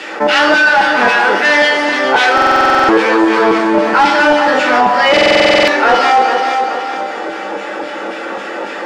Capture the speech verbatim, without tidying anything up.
I love the trumpet. I love